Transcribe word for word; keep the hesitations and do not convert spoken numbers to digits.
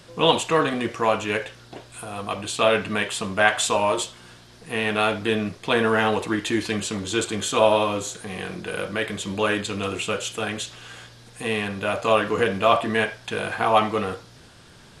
Well, I'm starting a new project. Um, I've decided to make some back saws, and I've been playing around with retoothing some existing saws and uh, making some blades and other such things. And I thought I'd go ahead and document uh, how I'm going to